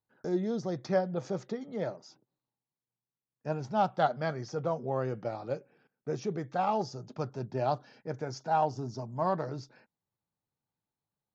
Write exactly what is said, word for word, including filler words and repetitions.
usually ten to fifteen years. And it's not that many, so don't worry about it. There should be thousands put to death if there's thousands of murders.